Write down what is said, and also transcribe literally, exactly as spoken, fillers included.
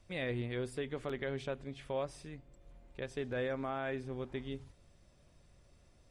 M R. Eu sei que eu falei que ia rushar Trinity Force, que é essa ideia, mas eu vou ter que